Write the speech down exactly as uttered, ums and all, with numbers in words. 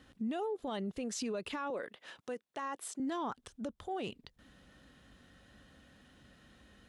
No one thinks you a coward, but that's not the point.